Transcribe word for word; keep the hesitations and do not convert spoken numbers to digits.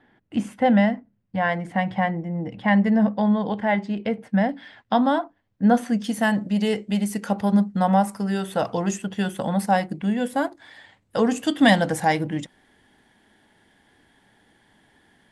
isteme. Yani sen kendin kendini onu o tercihi etme, ama nasıl ki sen biri birisi kapanıp namaz kılıyorsa, oruç tutuyorsa ona saygı duyuyorsan, oruç tutmayana da saygı duyacaksın.